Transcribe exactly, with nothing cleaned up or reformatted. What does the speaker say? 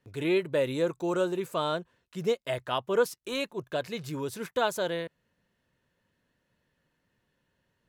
Great barrier coral रिफांत कितें एकापरस एक उदकांतली जीवसृश्ट आसा रे!